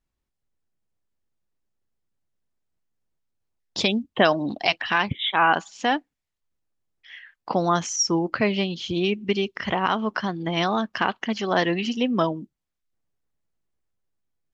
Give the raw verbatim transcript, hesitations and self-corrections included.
Que então é cachaça com açúcar, gengibre, cravo, canela, casca de laranja e limão.